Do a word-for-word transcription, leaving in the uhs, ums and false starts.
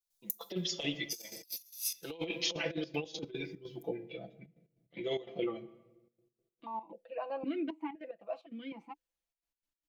كنت البس خريفي كده يعني، اللي هو مش واحد يلبس بنص البنات يلبس بكم كده، عشان الجو حلو يعني. اه اوكي، انا المهم بس عندي ما تبقاش الميه ساقعه